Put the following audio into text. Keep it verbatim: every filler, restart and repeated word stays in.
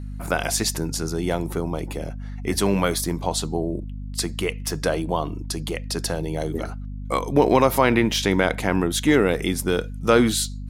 that assistance as a young filmmaker, it's almost impossible to get to day one, to get to turning over. Yeah. Uh, what, what I find interesting about Camera Obscura is that those